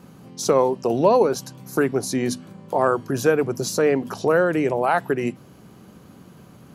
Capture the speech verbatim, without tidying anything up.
So the lowest frequencies are presented with the same clarity and alacrity